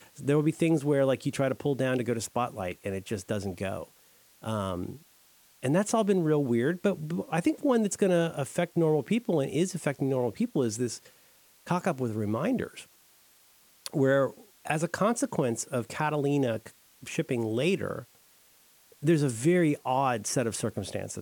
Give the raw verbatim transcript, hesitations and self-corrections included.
There will be things where like you try to pull down to go to Spotlight and it just doesn't go. Um, and that's all been real weird. But I think one that's going to affect normal people and is affecting normal people is this cock up with reminders, where as a consequence of Catalina shipping later, there's a very odd set of circumstances